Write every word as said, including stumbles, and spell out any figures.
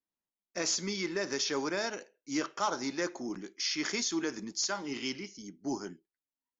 Asmi yella d acawrar, yeqqar di lakul, ccix-is ula d netta iɣil-it yebbuhel.